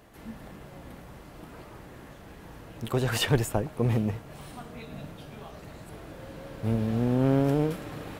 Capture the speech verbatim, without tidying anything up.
ごちゃごちゃうるさい、ごめんね。うーん。